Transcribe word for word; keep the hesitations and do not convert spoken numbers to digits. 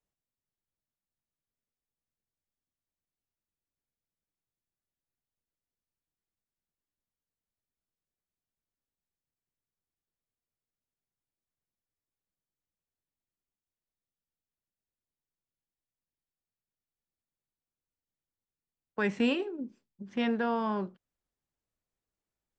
Pues sí, siendo